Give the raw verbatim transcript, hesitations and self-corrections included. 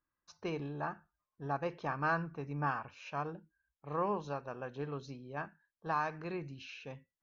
Stella, la vecchia amante di Marshall, rosa dalla gelosia, la aggredisce.